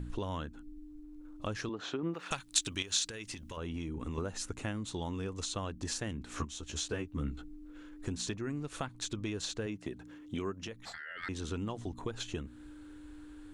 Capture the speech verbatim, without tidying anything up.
Flyde. I shall assume the facts to be as stated by you unless the counsel on the other side dissent from such a statement. Considering the facts to be as stated, your objection is as a novel question.